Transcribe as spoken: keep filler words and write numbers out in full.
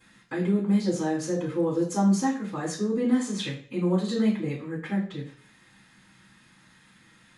I do admit, as I have said before, that some sacrifice will be necessary in order to make labor attractive.